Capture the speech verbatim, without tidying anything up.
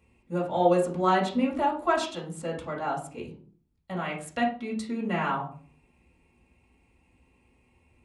"You have always obliged me without question," said Twardowski, "and I expect you to now."